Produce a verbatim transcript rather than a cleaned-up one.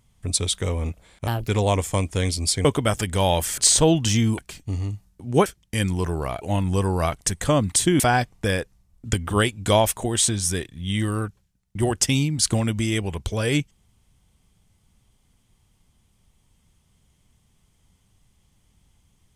Francisco and uh, did a lot of fun things and seen. Spoke about the golf. It sold you mm-hmm. what in Little Rock, on Little Rock to come to the fact that the great golf courses that your your team's going to be able to play.